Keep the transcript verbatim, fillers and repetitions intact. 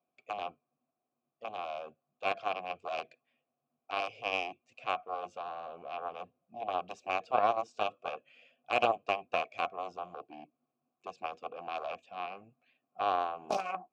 in a in a dichotomy of like, I hate capitalism, I want to, you know, dismantle all this stuff, but I don't think that capitalism will be dismantled in my lifetime. Um,